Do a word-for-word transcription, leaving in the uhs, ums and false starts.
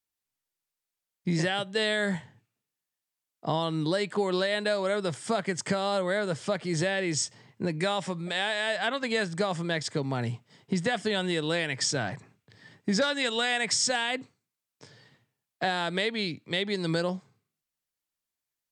He's out there on Lake Orlando, whatever the fuck it's called, wherever the fuck he's at. He's in the Gulf of. I, I don't think he has the Gulf of Mexico money. He's definitely on the Atlantic side. He's on the Atlantic side. Uh, maybe maybe in the middle.